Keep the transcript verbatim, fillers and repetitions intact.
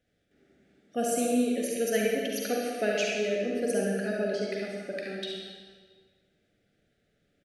Rossini ist für sein gutes Kopfballspiel und für seine körperliche Kraft bekannt.